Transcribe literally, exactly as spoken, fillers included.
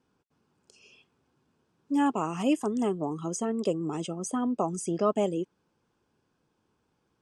亞爸喺粉嶺皇后山徑買左三磅士多啤梨